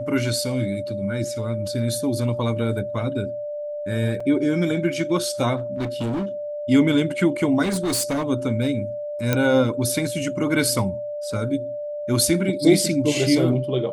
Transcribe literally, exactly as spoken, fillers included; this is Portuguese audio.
projeção e tudo mais, sei lá, não sei nem se estou usando a palavra adequada. É, eu, eu me lembro de gostar daquilo, e eu me lembro que o que eu mais gostava também era o senso de progressão, sabe? Eu O sempre me senso de progressão é sentia. muito legal.